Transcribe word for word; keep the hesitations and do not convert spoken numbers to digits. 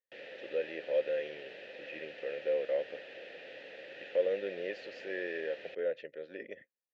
Tudo ali roda em gira em torno da Europa. E falando nisso, você acompanhou a Champions League?